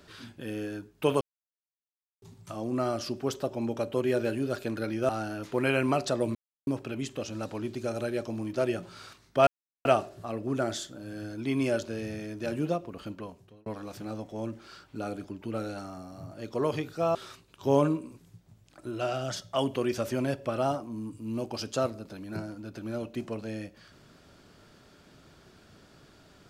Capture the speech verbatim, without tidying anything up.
Eh, todo a una supuesta convocatoria de ayudas que en realidad eh, poner en marcha los mecanismos previstos en la política agraria comunitaria para algunas eh, líneas de, de ayuda, por ejemplo, todo lo relacionado con la agricultura ecológica, con las autorizaciones para no cosechar determinado, determinados tipos de